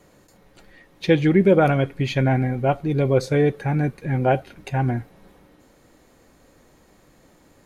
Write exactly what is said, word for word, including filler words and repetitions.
چجوری ببرمت پیش ننه وقتی لباسای تنت انقدر کمه؟